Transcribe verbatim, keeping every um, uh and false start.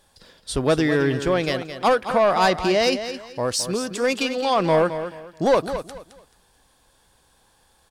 So whether you're enjoying an Art Car I P A or smooth drinking lawnmower, look.